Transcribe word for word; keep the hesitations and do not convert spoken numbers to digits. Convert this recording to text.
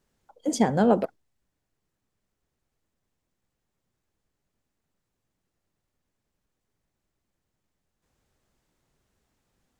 年前的了吧？